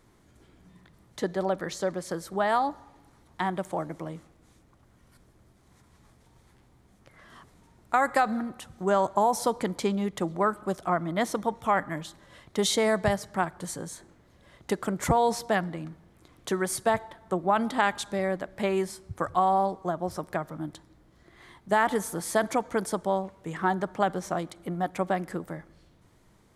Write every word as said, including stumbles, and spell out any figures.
to deliver services well and affordably. Our government will also continue to work with our municipal partners to share best practices, to control spending, to respect the one taxpayer that pays for all levels of government. That is the central principle behind the plebiscite in Metro Vancouver.